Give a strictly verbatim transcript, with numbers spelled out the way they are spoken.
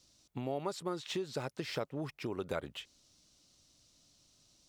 Moms منز چِھ زٕ ہتھ تہٕ شتوُہ چولہٕ درج۔